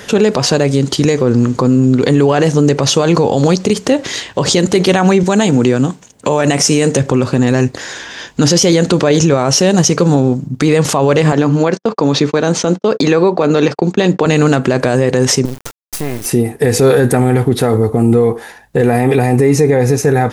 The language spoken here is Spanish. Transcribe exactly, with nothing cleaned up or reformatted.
Suele pasar aquí en Chile con, con, en lugares donde pasó algo o muy triste o gente que era muy buena y murió, ¿no? O en accidentes por lo general. No sé si allá en tu país lo hacen, así como piden favores a los muertos como si fueran santos y luego cuando les cumplen ponen una placa de agradecimiento. Sí, sí, eso eh, también lo he escuchado, pues cuando eh, la, la gente dice que a veces se les